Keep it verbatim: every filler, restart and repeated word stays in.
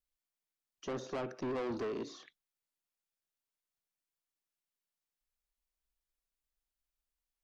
just like the old days.